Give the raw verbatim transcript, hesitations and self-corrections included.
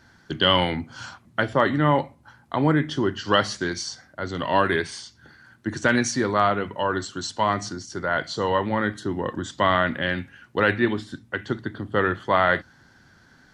the Dome, I thought, you know, I wanted to address this as an artist because I didn't see a lot of artist responses to that. So I wanted to uh, respond. And what I did was to, I took the Confederate flag